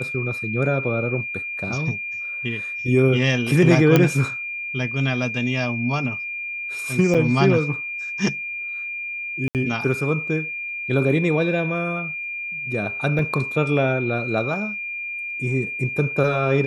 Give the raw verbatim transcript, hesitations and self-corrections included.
ser una señora para agarrar un pescado. Y, y yo, y él, ¿qué tiene que cuna, ver eso? La cuna la tenía un mono. Sí, en sus manos. Y, nah. Pero suponte, el Ocarina igual era más, ya, anda a encontrar la, la, la daga y intenta ir